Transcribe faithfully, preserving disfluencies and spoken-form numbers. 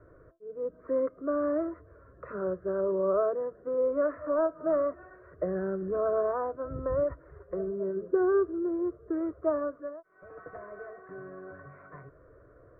Baby, take mine, cause I wanna be your husband, and I'm your Iron Man, and you love me three thousand.